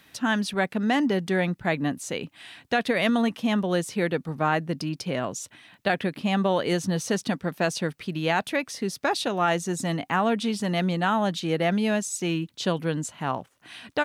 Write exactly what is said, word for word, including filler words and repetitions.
times recommended during pregnancy. Doctor Emily Campbell is here to provide the details. Doctor Campbell is an assistant professor of pediatrics who specializes in allergies and immunology at M U S C Children's Health.